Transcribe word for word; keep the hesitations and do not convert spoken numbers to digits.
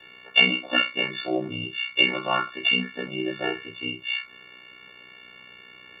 Any questions for me in regards to Kingston University?